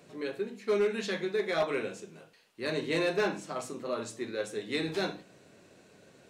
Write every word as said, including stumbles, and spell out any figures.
hakimiyyətini könüllü şəkildə qəbul eləsinlər. Yəni, yenidən sarsıntılar istəyirlərsə, yenidən